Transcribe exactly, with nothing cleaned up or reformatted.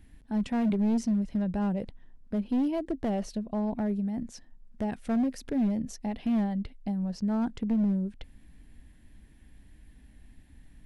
I tried to reason with him about it, but he had the best of all arguments, that from experience at hand, and was not to be moved.